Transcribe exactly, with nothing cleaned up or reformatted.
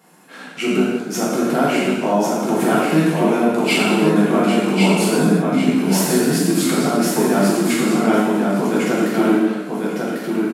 żeby zapytać o powiaty, które potrzebują najbardziej pomocy. Z tej listy wskazanych powiatów, wskazane powiaty, który